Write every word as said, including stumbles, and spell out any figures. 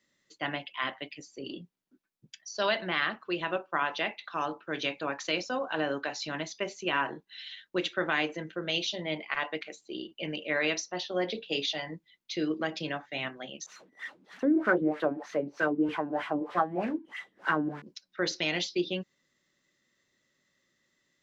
systemic advocacy. So at M A C, we have a project called Proyecto Acceso a la Educación Especial, which provides information and advocacy in the area of special education to Latino families. Through Proyecto Acceso, we have a helpline um, for Spanish-speaking